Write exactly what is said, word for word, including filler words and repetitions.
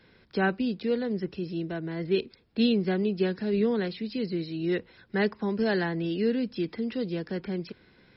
Jabi Julam Zakijin Bamazi, Dean Zamni Jaka Yon La Shuchi Zuyu, Mike Pompeo Lani, Yuruji Tencho Jaka Tanji.